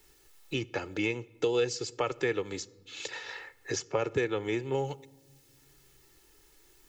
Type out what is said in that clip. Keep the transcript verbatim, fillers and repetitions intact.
Y también todo eso es parte de lo mismo. Es parte de lo mismo